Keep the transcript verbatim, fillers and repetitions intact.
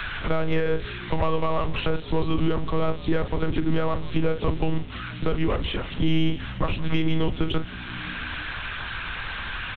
Ranie pomalowałam krzesło, zrobiłam kolację, a potem kiedy miałam chwilę, to bum, zabiłam się. I masz dwie minuty przed